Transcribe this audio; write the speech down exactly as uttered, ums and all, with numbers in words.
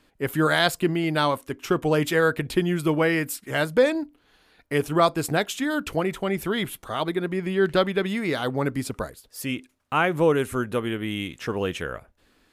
If you're asking me now if the Triple H era continues the way it has been, and throughout this next year, twenty twenty-three is probably going to be the year W W E. I wouldn't be surprised. See, I voted for W W E Triple H era.